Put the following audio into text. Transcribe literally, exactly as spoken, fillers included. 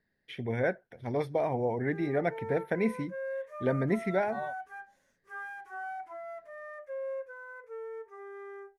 شبهات خلاص بقى، هو اوريدي رمى الكتاب فنسي. لما نسي بقى اه